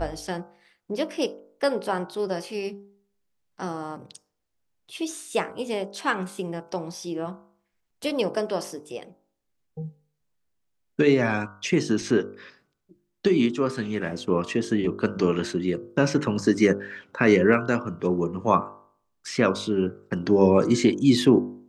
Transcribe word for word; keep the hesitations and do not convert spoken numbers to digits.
本身，你就可以更专注的去呃去想一些创新的东西咯，就你有更多时间。对呀，确实是。对于做生意来说，确实有更多的时间，但是同时间，它也让到很多文化消失，很多一些艺术